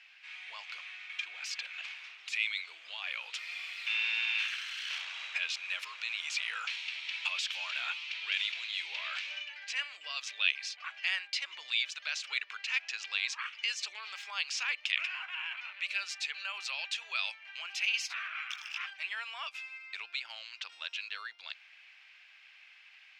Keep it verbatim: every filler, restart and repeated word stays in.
Welcome to Weston. Taming the wild has never been easier. Husqvarna, ready when you are. Tim loves Lays, and Tim believes the best way to protect his Lays is to learn the flying sidekick. Because Tim knows all too well, one taste, and you're in love. It'll be home to legendary bling.